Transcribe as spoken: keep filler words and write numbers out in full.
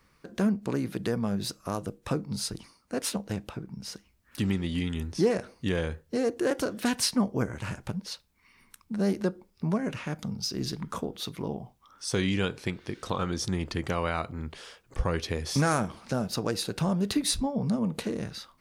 But don't believe the demos are the potency. That's not their potency. Do you mean the unions? Yeah. Yeah. Yeah, that, that's not where it happens. They, the, where it happens is in courts of law. So you don't think that climbers need to go out and protest? No, no, it's a waste of time. They're too small. No one cares.